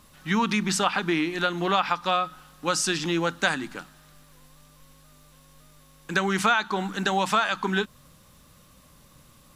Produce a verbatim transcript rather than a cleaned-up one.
يودي بصاحبه إلى الملاحقة والسجن والتهلكة. إن وفائكم إن وفائكم